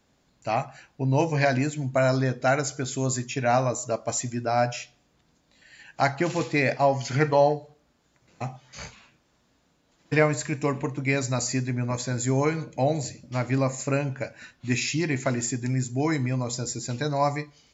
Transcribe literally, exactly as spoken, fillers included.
tá? O novo realismo para alertar as pessoas e tirá-las da passividade. Aqui eu vou ter Alves Redol, tá? Ele é um escritor português nascido em mil novecentos e onze na Vila Franca de Xira e falecido em Lisboa em mil novecentos e sessenta e nove.